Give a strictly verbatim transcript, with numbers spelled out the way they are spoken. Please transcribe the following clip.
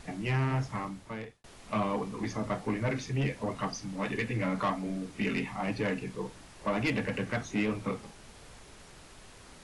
ikannya sampai uh, untuk wisata kuliner di sini lengkap semua, jadi tinggal kamu pilih aja gitu. Apalagi dekat-dekat sih untuk